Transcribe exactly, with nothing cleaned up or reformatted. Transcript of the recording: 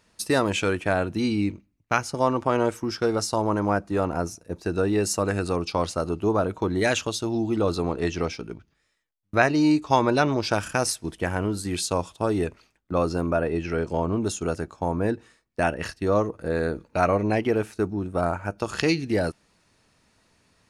هم اشاره کردی، بحث قانون پایان‌های فروشگاهی و سامان مؤدیان از ابتدای سال هزار و چهارصد و دو برای کلیه اشخاص حقوقی لازم الاجرا شده بود، ولی کاملا مشخص بود که هنوز زیرساخت‌های لازم برای اجرای قانون به صورت کامل در اختیار قرار نگرفته بود و حتی خیلی از